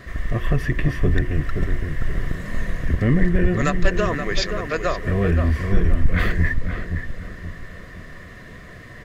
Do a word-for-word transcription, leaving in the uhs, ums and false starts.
Ah, c'est qui ça derrière? C'est pas un mec derrière? On n'a pas d'armes, wesh, on n'a pas d'armes. Ah ouais,